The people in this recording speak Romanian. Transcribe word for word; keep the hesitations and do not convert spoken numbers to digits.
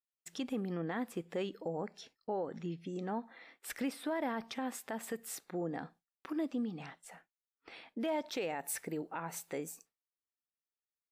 Deschide minunații tăi ochi, o divino, scrisoarea aceasta să-ți spună: bună dimineața! De aceea îți scriu astăzi.